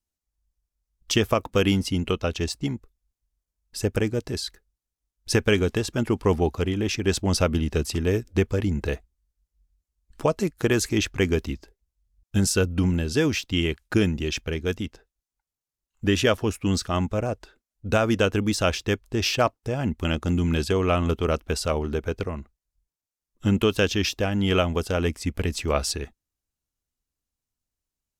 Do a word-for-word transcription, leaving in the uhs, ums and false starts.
Ce fac părinții în tot acest timp? Se pregătesc. Se pregătesc pentru provocările și responsabilitățile de părinte. Poate crezi că ești pregătit, însă Dumnezeu știe când ești pregătit. Deși a fost uns ca împărat, David a trebuit să aștepte șapte ani până când Dumnezeu l-a înlăturat pe Saul de pe tron. În toți acești ani el a învățat lecții prețioase.